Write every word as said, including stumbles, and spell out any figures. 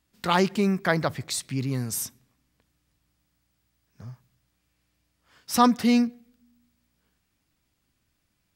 striking kind of experience. No? Something